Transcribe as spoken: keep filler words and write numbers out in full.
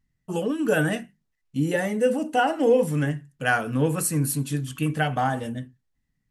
longa, né? E ainda vou estar novo, né? Pra, novo assim, no sentido de quem trabalha, né?